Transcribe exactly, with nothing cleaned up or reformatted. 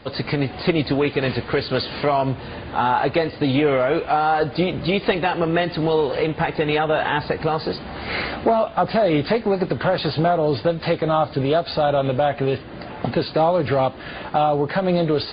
To continue to weaken into Christmas from uh, against the euro, uh, do, you, do you think that momentum will impact any other asset classes? Well, I'll tell you, take a look at the precious metals. They've taken off to the upside on the back of this, this dollar drop. Uh, we're coming into a